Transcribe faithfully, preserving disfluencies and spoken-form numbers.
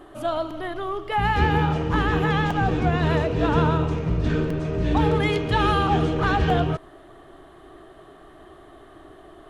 As a little girl, I had a rag doll, only doll I've ever